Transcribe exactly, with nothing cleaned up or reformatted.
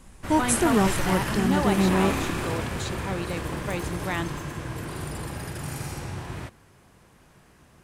That's the rough work done at any rate, she thought as she hurried over the frozen ground.